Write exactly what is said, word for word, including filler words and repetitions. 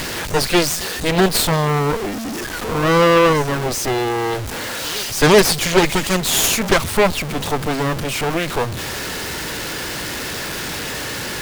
Parce qu'il montre son... Ouais, non mais c'est... C'est vrai, si tu joues avec quelqu'un de super fort, tu peux te reposer un peu sur lui, quoi.